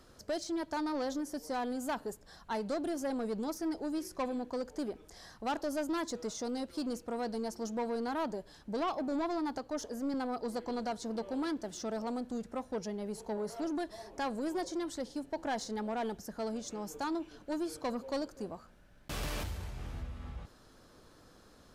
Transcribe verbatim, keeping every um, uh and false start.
Забезпечення та належний соціальний захист, а й добрі взаємовідносини у військовому колективі. Варто зазначити, що необхідність проведення службової наради була обумовлена також змінами у законодавчих документах, що регламентують проходження військової служби та визначенням шляхів покращення морально-психологічного стану у військових колективах.